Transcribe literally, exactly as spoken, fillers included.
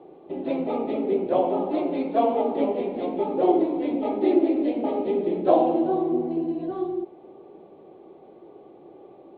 Ding ding ding ding dong, ding ding dong, ding ding ding ding dong, ding ding ding ding ding ding ding dong.